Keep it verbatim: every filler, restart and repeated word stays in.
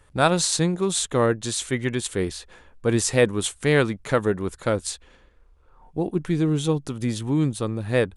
Not a single scar disfigured his face, but his head was fairly covered with cuts. What would be the result of these wounds on the head